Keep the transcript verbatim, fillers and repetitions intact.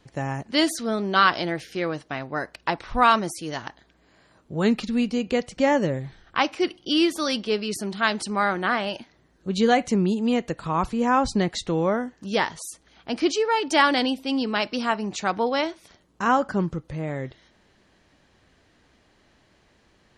that. This will not interfere with my work. I promise you that. When could we get together? I could easily give you some time tomorrow night. Would you like to meet me at the coffee house next door? Yes. And could you write down anything you might be having trouble with? I'll come prepared.